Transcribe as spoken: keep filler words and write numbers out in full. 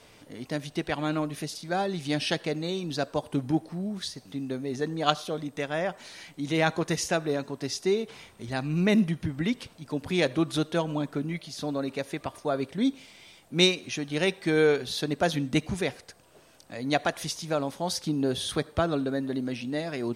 est invité permanent du festival. Il vient chaque année, il nous apporte beaucoup. C'est une de mes admirations littéraires. Il est incontestable et incontesté. Il amène du public, y compris à d'autres auteurs moins connus qui sont dans les cafés parfois avec lui. Mais je dirais que ce n'est pas une découverte. Il n'y a pas de festival en France qui ne souhaite pas, dans le domaine de l'imaginaire et